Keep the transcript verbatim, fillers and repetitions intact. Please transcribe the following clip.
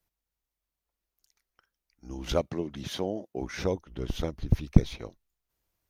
Nous applaudissons au choc de simplification.